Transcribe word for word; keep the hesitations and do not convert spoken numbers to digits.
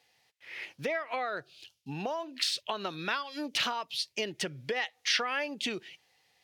There are monks on the mountaintops in Tibet trying to